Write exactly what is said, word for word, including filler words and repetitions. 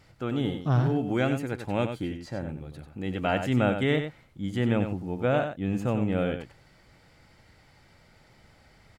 했더니 아. 이 모양새가 정확히 일치하는 거죠. 근데 이제 마지막에 이재명 후보가 윤석열